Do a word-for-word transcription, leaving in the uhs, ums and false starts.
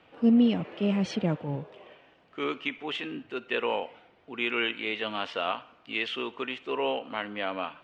흠이 없게 하시려고 그 기쁘신 뜻대로 우리를 예정하사 예수 그리스도로 말미암아